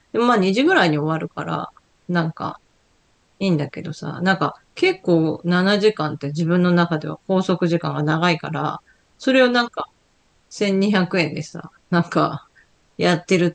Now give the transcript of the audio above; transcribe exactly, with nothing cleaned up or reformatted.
でもまあにじぐらいに終わるから、なんか、いいんだけどさ、なんか結構ななじかんって自分の中では拘束時間が長いから、それをなんかせんにひゃくえんでさ、なんかやってる